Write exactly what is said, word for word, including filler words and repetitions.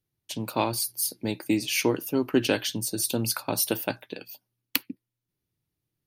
costs make these short-throw projection systems cost-effective.